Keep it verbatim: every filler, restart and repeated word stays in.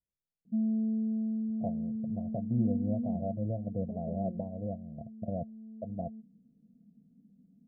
ของหนังซอมบี้อะไรเงี้ยแต่ว่าในเรื่องมันเดินไปว่าบางเรื่องแบบเป็นแบบ